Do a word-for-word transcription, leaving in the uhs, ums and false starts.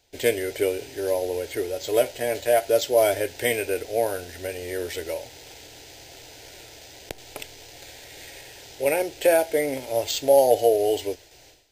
continue until you're all the way through. That's a left-hand tap. That's why I had painted it orange many years ago. When I'm tapping uh, small holes with